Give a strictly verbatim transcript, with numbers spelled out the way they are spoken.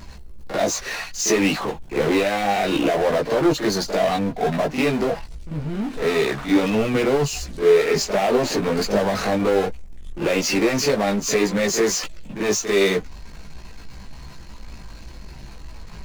Se dijo que había laboratorios que se estaban combatiendo, uh-huh. eh, dio números de estados en donde está bajando la incidencia, van seis meses desde